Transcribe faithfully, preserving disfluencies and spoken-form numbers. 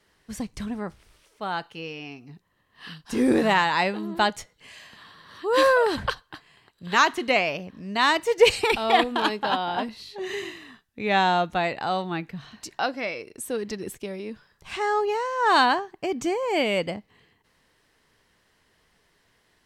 was like, don't ever fucking do that. I'm about to... Woo. Not today. Not today. Oh my gosh. Yeah, but oh my God. Okay, so did it scare you? Hell yeah, it did.